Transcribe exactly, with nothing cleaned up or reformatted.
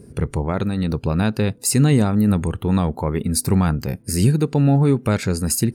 При поверненні до планети всі наявні на борту наукові інструменти. З їх допомогою вперше з настільки